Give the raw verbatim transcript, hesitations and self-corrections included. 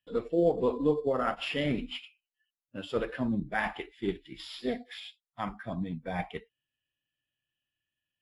before, but look what I've changed. Instead of coming back at fifty-six, I'm coming back at